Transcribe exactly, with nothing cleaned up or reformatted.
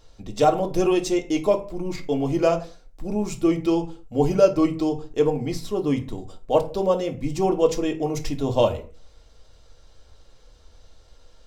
যার মধ্যে রয়েছে একক পুরুষ ও মহিলা, পুরুষ দ্বৈত, মহিলা দ্বৈত এবং মিশ্র দ্বৈত। বর্তমানে বিজোড় বছরে অনুষ্ঠিত হয়।